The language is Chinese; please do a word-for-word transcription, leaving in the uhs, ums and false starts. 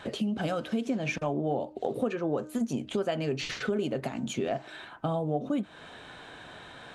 听朋友推荐的时候，我或者是我自己坐在那个车里的感觉，呃，我会